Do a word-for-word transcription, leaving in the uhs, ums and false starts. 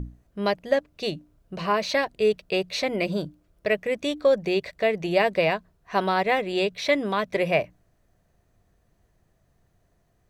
मतलब कि, भाषा एक एक्शन नहीं, प्रकृति को देखकर दिया गया, हमारा रिएक्शन मात्र है।